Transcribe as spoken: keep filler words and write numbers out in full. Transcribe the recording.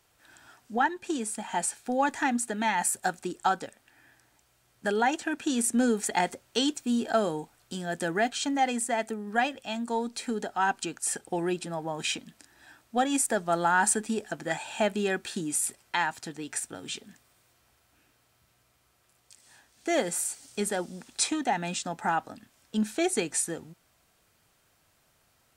One piece has four times the mass of the other. The lighter piece moves at eight V O in a direction that is at the right angle to the object's original motion. What is the velocity of the heavier piece after the explosion? This is a two-dimensional problem. In physics,